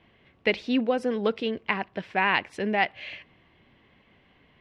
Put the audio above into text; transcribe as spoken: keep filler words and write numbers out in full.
that he wasn't looking at the facts, and that